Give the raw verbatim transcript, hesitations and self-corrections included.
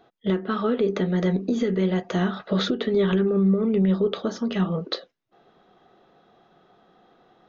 La parole est à Madame Isabelle Attard, pour soutenir l'amendement numéro trois cent quarante.